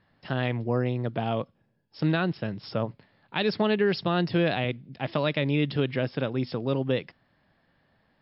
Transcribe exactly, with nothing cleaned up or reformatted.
time worrying about some nonsense. So I just wanted to respond to it. I, I felt like I needed to address it at least a little bit.